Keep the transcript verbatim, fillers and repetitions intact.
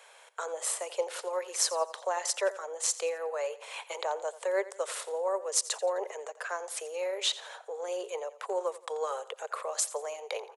On the second floor, he saw plaster on the stairway, and on the third, the floor was torn and the concierge lay in a pool of blood across the landing.